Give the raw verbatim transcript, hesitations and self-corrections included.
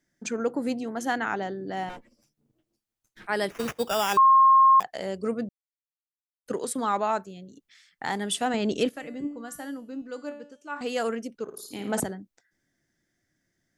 انشر لكم فيديو مثلا على ال على الفيسبوك او على جروب ترقصوا مع بعض. يعني انا مش فاهمه يعني ايه الفرق بينكم مثلا وبين بلوجر بتطلع هي اوريدي بترقص يعني مثلا.